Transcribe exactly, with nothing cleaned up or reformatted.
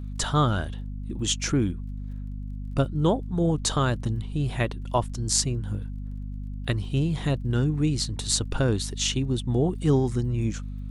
Tired, it was true, but not more tired than he had often seen her, and he had no reason to suppose that she was more ill than usual.